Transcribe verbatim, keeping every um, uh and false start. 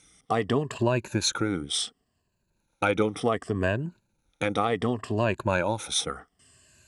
I don't like this cruise. I don't like the men, and I don't like my officer.